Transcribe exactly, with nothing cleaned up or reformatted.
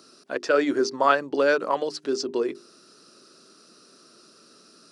I tell you, his mind bled almost visibly.